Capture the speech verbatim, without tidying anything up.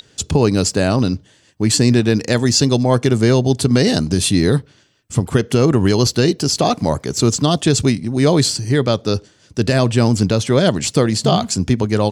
It's pulling us down, and we've seen it in every single market available to man this year, from crypto to real estate to stock market. So it's not just, we we always hear about the, the Dow Jones Industrial Average, thirty stocks, mm-hmm. and people get all